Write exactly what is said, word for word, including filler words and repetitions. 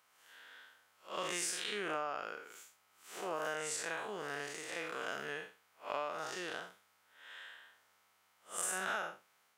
och vi skruvar våra installationer till trädgården nu av naturen. Och sen här